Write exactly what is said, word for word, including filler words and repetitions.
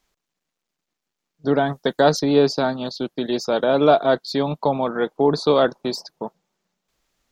Durante casi diez años utilizará la acción como recurso artístico.